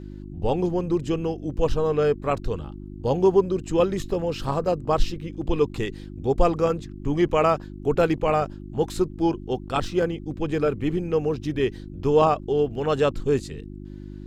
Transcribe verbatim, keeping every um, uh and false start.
বঙ্গবন্ধুর জন্য উপাসনালয়ে প্রার্থনা। বঙ্গবন্ধুর চুয়াল্লিশতম শাহাদাৎ বার্ষিকী উপলক্ষে গোপালগঞ্জ, টুঙ্গিপাড়া, কোটালীপাড়া, মুকসুদপুর ও কাশিয়ানী উপজেলার বিভিন্ন মসজিদে দোয়া ও মোনাজাত হয়েছে।